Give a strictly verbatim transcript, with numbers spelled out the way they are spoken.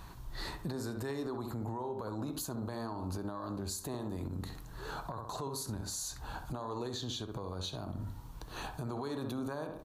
It is a day that we can grow by leaps and bounds in our understanding, our closeness, and our relationship of Hashem. And the way to do that